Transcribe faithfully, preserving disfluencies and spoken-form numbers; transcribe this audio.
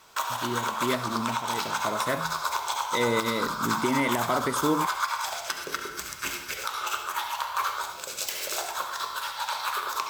divertidas y lindas para, para hacer. Eh, tiene la parte sur.